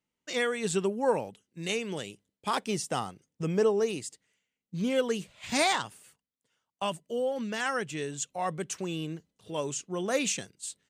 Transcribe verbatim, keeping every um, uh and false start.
areas of the world, namely Pakistan, the Middle East, nearly half of all marriages are between close relations.